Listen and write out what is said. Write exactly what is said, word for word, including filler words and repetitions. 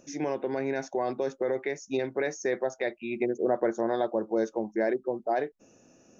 No te imaginas cuánto. Espero que siempre sepas que aquí tienes una persona en la cual puedes confiar y contar